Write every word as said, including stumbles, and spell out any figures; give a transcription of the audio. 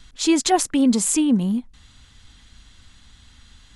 She's just been to see me.